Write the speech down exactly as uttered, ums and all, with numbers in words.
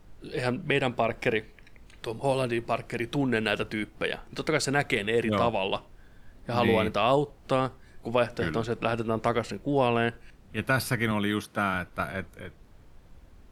eihän meidän Parkeri, Tom Hollandin Parkeri tunne näitä tyyppejä. Totta kai se näkee ne eri Joo. tavalla ja haluaa niin. niitä auttaa, kun vaihtoehto on se, että lähetetään takaisin kuoleen. Ja tässäkin oli just tämä, että et, et,